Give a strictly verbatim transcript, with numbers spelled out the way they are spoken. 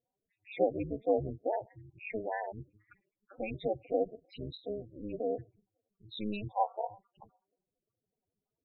Shortly before his death, Shuan claimed to have killed Teamster leader Zumi Hoffa.